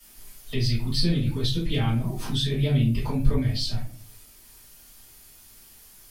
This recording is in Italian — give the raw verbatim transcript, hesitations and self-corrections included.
L'esecuzione di questo piano fu seriamente compromessa.